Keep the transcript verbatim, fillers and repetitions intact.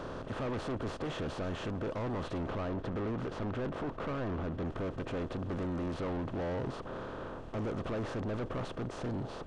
If I were superstitious, I should be almost inclined to believe that some dreadful crime had been perpetrated within these old walls, and that the place had never prospered since.